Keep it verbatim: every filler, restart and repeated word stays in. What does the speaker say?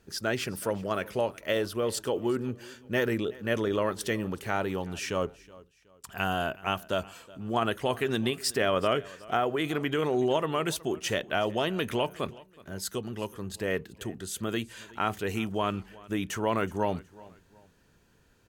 Nation from one o'clock as well. Scott Wooten, Natalie, Natalie Lawrence, Daniel McCarty on the show uh, after one o'clock. In the next hour, though, uh, we're going to be doing a lot of motorsport chat. Uh, Wayne McLaughlin, uh, Scott McLaughlin's dad, talked to Smithy after he won the Toronto Grand